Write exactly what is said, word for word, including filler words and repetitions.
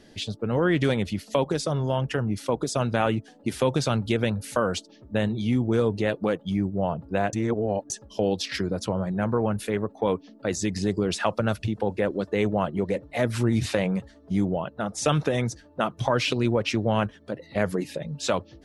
But what you're doing, if you focus on the long term, you focus on value, you focus on giving first, then you will get what you want. That holds true. That's why my number one favorite quote by Zig Ziglar is, help enough people get what they want. You'll get everything you want. Not some things, not partially what you want, but everything. So